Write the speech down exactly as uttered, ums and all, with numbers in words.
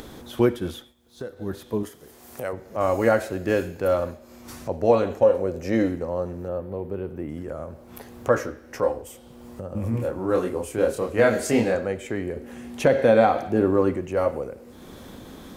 switches set where it's supposed to be. Yeah, uh, we actually did um, a boiling point with Jude on a little bit of the uh, pressure controls uh, mm-hmm. that really goes through that. So if you haven't seen that, make sure you check that out. Did a really good job with it.